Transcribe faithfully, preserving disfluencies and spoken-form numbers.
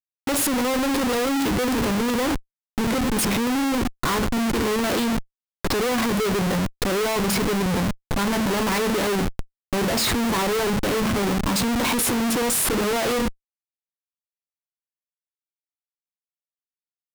بس اللي هو ممكن لو انت قدرتي تعملي ده ممكن تنصحيني عارفة انت اللي هو ايه طريقة هادية جدا، طريقة بسيطة جدا، فاهمة كلام عادي اوي، ميبقاش فيه تعريض في اي حاجة، عشان تحسي ان انت بس اللي هو ايه